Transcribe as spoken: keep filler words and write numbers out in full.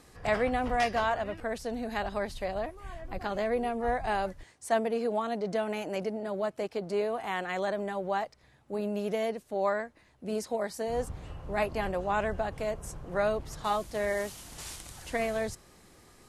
Every number I got of a person who had a horse trailer. I called every number of somebody who wanted to donate and they didn't know what they could do, and I let them know what we needed for these horses, right down to water buckets, ropes, halters, trailers.